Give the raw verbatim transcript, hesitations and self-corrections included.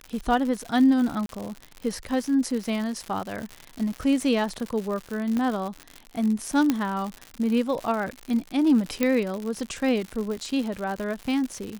He thought of his unknown uncle, his cousin Susanna's father, an ecclesiastical worker in metal, and somehow medieval art in any material was a trade for which he had rather a fancy.